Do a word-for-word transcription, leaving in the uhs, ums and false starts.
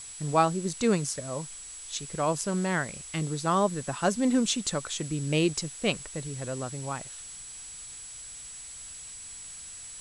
and while he was doing so, she could also marry, and resolve that the husband whom she took should be made to think that he had a loving wife.